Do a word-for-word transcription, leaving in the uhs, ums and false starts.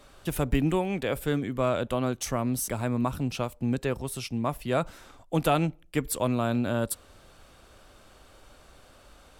Verbindung, der Film über Donald Trumps geheime Machenschaften mit der russischen Mafia. Und dann gibt's online äh,